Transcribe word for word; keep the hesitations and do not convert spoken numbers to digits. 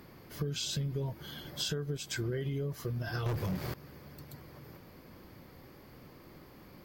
First single service to radio from the album.